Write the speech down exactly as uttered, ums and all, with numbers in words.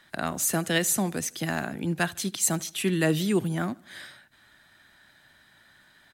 Alors, c'est intéressant parce qu'il y a une partie qui s'intitule « La vie ou rien ».